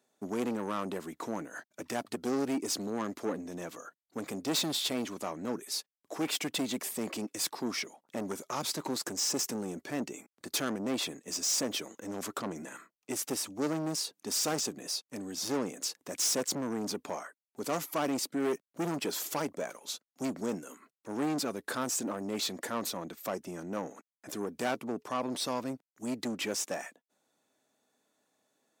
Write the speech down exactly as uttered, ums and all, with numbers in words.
Waiting around every corner, adaptability is more important than ever. When conditions change without notice, quick strategic thinking is crucial, and with obstacles consistently impending, determination is essential in overcoming them. It's this willingness, decisiveness, and resilience that sets Marines apart. With our fighting spirit, we don't just fight battles, we win them. Marines are the constant our nation counts on to fight the unknown, and through adaptable problem solving, we do just that.